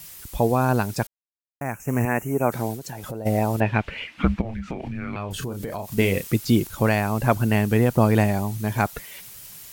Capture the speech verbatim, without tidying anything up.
เพราะว่าหลังจากแรกใช่ไหมฮะที่เราทำความเข้าใจเขาแล้วนะครับขั้นตอนที่สองเนี่ยเราชวนไปออกเดทไปจีบเขาแล้วทำคะแนนไปเรียบร้อยแล้วนะครับ